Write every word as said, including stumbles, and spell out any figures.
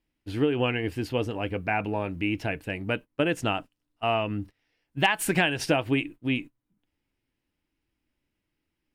was really wondering if this wasn't like a Babylon Bee type thing, but but it's not. Um, that's the kind of stuff we we